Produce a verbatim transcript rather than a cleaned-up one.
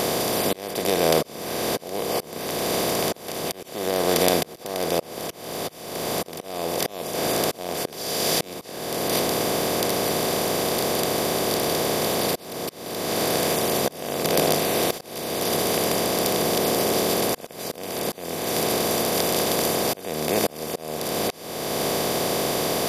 you have to get a, a screwdriver again to pry the, the valve up off its seat. And, uh, actually, I didn't, I didn't get on the valve.